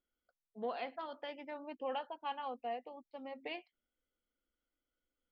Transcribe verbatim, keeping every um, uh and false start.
वो ऐसा होता है कि जब हमें थोड़ा सा खाना होता है तो उस समय पे